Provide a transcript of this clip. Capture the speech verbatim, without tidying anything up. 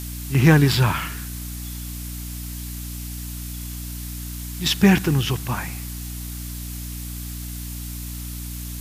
e realizar. Desperta-nos, ó Pai.